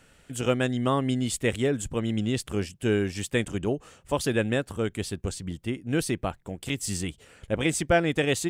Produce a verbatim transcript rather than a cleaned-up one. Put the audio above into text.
Du remaniement ministériel du premier ministre Justin Trudeau, force est d'admettre que cette possibilité ne s'est pas concrétisée. La principale intéressée